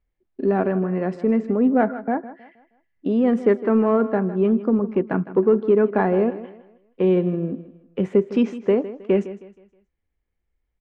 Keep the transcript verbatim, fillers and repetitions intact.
la remuneración es muy baja y en cierto modo también como que tampoco quiero caer en ese chiste que es